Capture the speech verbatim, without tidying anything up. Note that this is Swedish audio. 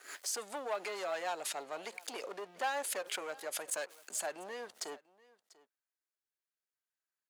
så vågar jag i alla fall vara lycklig. Och det är därför jag tror att jag faktiskt så här, så här, nu typ